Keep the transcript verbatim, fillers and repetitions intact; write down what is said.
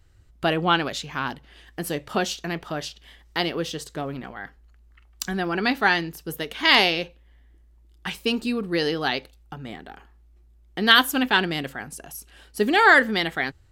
but I wanted what she had. And so I pushed and I pushed and it was just going nowhere. And then one of my friends was like, hey, I think you would really like Amanda. And that's when I found Amanda Frances. So if you've never heard of Amanda Frances,